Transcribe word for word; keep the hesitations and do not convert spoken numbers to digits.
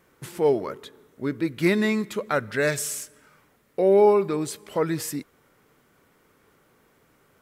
forward, we're beginning to address all those policy